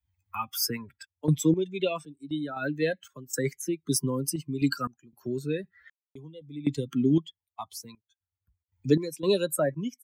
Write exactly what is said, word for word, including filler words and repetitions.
absenkt und somit wieder auf den Idealwert von sechzig bis neunzig Milligramm Glucose die hundert Milliliter Blut absenkt. Wenn wir jetzt längere Zeit nichts